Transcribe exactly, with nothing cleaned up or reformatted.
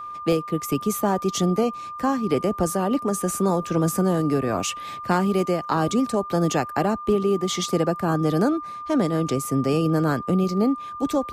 ve kırk sekiz saat içinde Kahire'de pazarlık masasına oturmasını öngörüyor. Kahire'de acil toplanacak Arap Birliği Dışişleri Bakanlarının hemen öncesinde yayınlanan önerinin bu toplantı